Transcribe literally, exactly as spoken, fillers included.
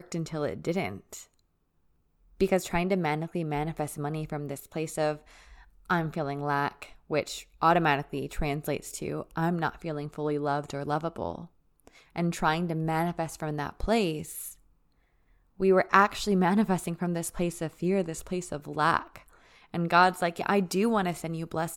until it didn't. Because trying to manically manifest money from this place of I'm feeling lack, which automatically translates to I'm not feeling fully loved or lovable, and trying to manifest from that place, we were actually manifesting from this place of fear, this place of lack. And God's like, yeah, I do want to send you blessings.